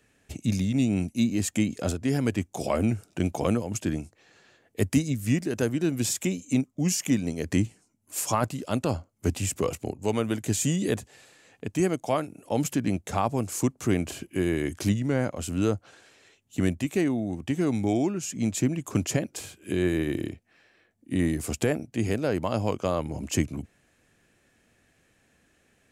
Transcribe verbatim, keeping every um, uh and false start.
i ligningen E S G, altså det her med det grønne, den grønne omstilling, at, det i virkelig, at der virkelig vil ske en udskilning af det fra de andre værdispørgsmål, hvor man vel kan sige, at, at det her med grøn omstilling, carbon footprint, øh, klima osv., jamen det kan, jo, det kan jo måles i en temmelig kontant øh, øh, forstand. Det handler i meget høj grad om, om teknologi.